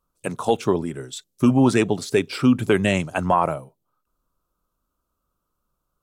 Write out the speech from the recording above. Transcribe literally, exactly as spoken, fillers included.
and cultural leaders, FUBU was able to stay true to their name and motto.